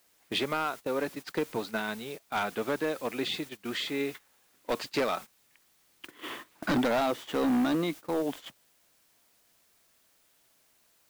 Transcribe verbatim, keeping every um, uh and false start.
že má teoretické poznání a dovede odlišit duši od těla. And there are still many calls